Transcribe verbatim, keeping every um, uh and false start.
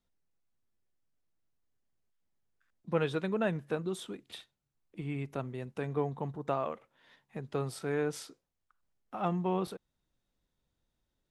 Bueno, yo tengo una Nintendo Switch y también tengo un computador. Entonces, ambos